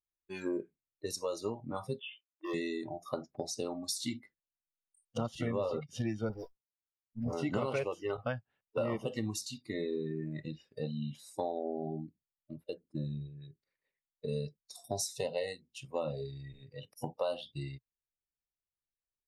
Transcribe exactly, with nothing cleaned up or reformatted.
euh, les oiseaux, mais en fait, je suis en train de penser aux moustiques. Non, c'est les moustiques, c'est les oiseaux. Les moustiques, euh, non, en fait, je vois bien. Ouais. Bah, et... En fait, les moustiques, euh, elles, elles font, en fait, euh, euh, transférer, tu vois, et elles propagent des,